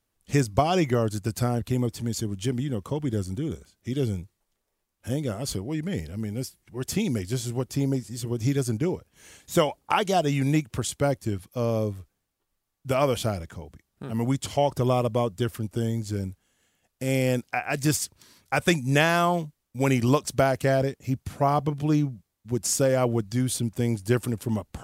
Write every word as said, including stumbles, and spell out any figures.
his bodyguards at the time came up to me and said, well, Jimmy, you know, Kobe doesn't do this. He doesn't hang out. I said, what do you mean? I mean, this, we're teammates. This is what teammates – he said, well, he doesn't do it. So I got a unique perspective of the other side of Kobe. Hmm. I mean, we talked a lot about different things, and and I, I just – I think now when he looks back at it, he probably would say I would do some things different from a